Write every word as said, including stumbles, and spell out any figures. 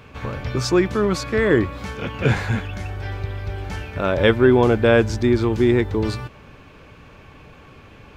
What? The sleeper was scary. uh, every one of Dad's diesel vehicles